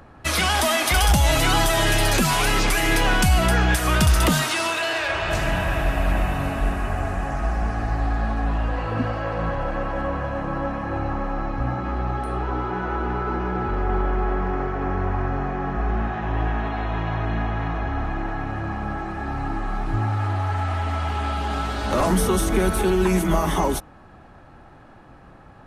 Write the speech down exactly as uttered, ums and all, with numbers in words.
I'm so scared to leave my house.